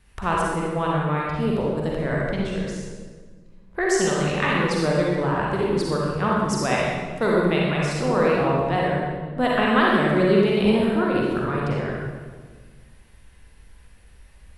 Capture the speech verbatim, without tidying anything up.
posited one on my table with a pair of pincers. Personally, I was rather glad that it was working out this way, for it would make my story all the better, but I might have really been in a hurry for my dinner.